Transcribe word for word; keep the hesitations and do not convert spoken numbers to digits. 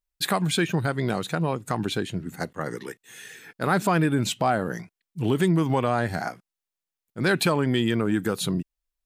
This conversation we're having now is kind of like the conversations we've had privately. And I find it inspiring, living with what I have. And they're telling me, you know, you've got some